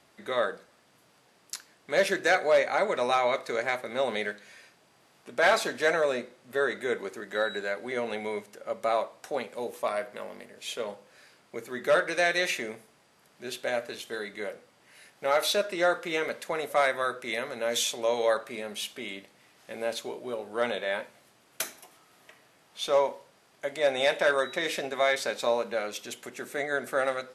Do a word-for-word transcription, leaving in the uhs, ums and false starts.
guard. Measured that way, I would allow up to a half a millimeter. The bass are generally very good with regard to that. We only moved about zero point zero five millimeters. So with regard to that issue, this bath is very good. Now I've set the R P M at twenty-five R P M, a nice slow R P M speed, and that's what we'll run it at. So again, the anti-rotation device, that's all it does. Just put your finger in front of it,